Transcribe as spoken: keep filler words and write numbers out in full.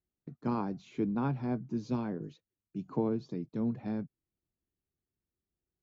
Gods should not have desires because they don't have